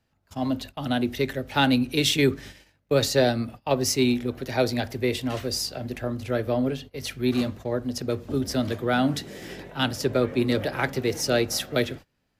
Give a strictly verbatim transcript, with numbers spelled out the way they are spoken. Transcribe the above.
comment on any particular planning issue. But um, obviously, look, with the Housing Activation Office, I'm determined to drive on with it. It's really important. It's about boots on the ground, and it's about being able to activate sites right